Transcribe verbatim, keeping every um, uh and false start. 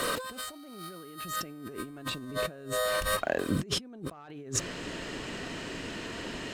That's something really interesting that you mentioned, because uh, the human body is